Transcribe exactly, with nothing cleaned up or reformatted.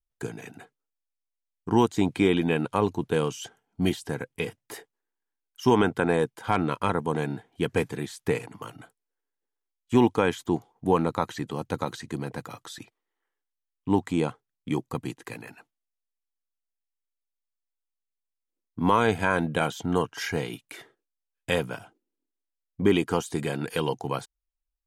ykkönen. Ruotsinkielinen alkuteos mister Et. Suomentaneet Hanna Arvonen ja Petri Stenman. Julkaistu vuonna kaksituhattakaksikymmentäkaksi. Lukija Jukka Pitkänen. My hand does not shake. Ever. Billy Costigan elokuva